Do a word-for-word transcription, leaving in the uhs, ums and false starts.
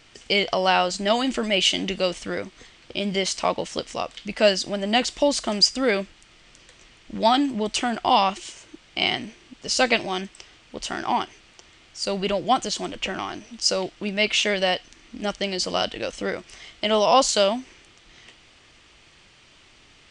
it allows no information to go through in this toggle flip-flop, because when the next pulse comes through, one will turn off and the second one will turn on. So we don't want this one to turn on, so we make sure that nothing is allowed to go through. And it'll also